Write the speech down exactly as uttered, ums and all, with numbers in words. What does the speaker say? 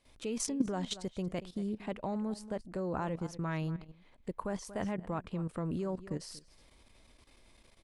Jason blushed to think that he had almost let go out of his mind the quest that had brought him from Iolcus.